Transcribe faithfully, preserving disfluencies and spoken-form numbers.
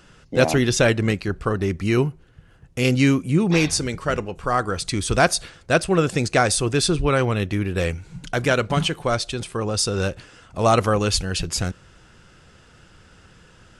That's yeah. where you decided to make your pro debut. And you you made some incredible progress, too. So that's that's one of the things, guys. So this is what I want to do today. I've got a bunch of questions for Alyssa that a lot of our listeners had sent.